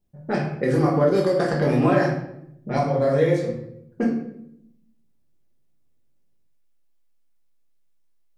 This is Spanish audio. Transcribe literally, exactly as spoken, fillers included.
Eso me acuerdo, yo creo que hasta que me muera. Me voy a acordar de eso.